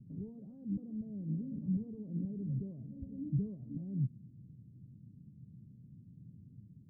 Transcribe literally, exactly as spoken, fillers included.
Lord, I am but a man, weak, little, and made of dust. Dust. I am